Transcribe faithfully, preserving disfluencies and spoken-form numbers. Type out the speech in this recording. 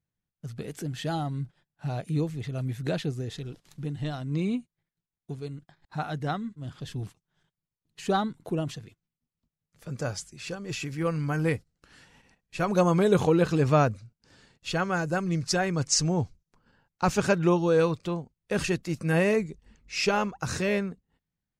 אז בעצם שם היופי של המפגש הזה של בין העני ובין האדם חשוב. שם כולם שווים. פנטסטי. שם יש שוויון מלא. שם גם המלך הולך לבד. שם האדם נמצא עם עצמו. אף אחד לא רואה אותו. איך שתתנהג, שם אכן